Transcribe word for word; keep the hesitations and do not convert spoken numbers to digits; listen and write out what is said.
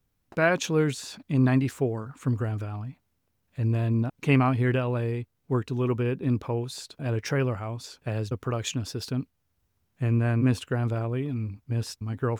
bachelor's in ninety-four from Grand Valley, and then came out here to L A, worked a little bit in post at a trailer house as a production assistant, and then missed Grand Valley and missed my girlfriend.